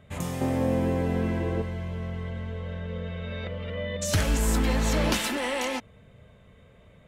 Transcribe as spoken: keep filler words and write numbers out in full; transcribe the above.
Chase me, chase me.